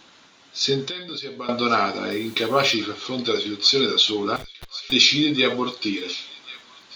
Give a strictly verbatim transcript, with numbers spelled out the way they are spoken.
Sentendosi abbandonata e incapace di far fronte alla situazione da sola, decide di abortire.